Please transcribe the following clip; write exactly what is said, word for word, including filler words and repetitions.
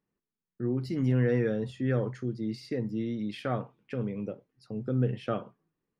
如进京人员需要出具县级以上证明等，从根本上